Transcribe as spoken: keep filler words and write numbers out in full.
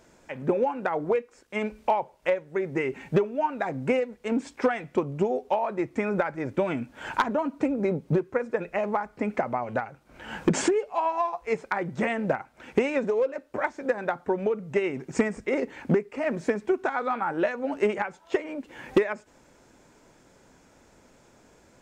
the one that wakes him up every day, the one that gave him strength to do all the things that he's doing. I don't think the, the president ever think about that. See all his agenda. He is the only president that promotes gays. Since he became, since two thousand eleven, he has changed, he has